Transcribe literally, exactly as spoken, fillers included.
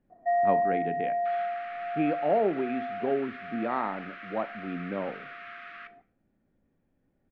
how great it is. He always goes beyond what we know.